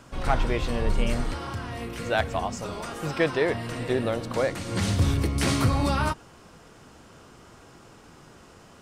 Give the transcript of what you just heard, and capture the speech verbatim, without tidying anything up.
Contribution to the team. Zach's awesome. He's a good dude. The dude learns quick.